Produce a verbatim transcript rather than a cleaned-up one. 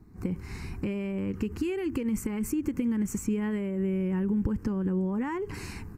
Eh, el que quiere, el que necesite, tenga necesidad de, de algún puesto laboral,